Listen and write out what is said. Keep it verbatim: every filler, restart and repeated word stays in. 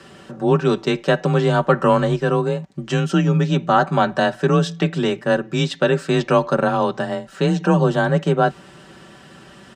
बोल रही होती है क्या तुम मुझे यहाँ पर ड्रॉ नहीं करोगे। जुनसू यूमी की बात मानता है, फिर वो स्टिक लेकर बीच पर एक फेस ड्रॉ कर रहा होता है। फेस ड्रॉ हो जाने के बाद